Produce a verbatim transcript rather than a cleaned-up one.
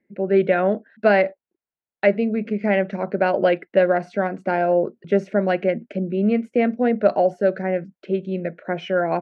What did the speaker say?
people they don't. But I think we could kind of talk about like the restaurant style just from like a convenience standpoint, but also kind of taking the pressure off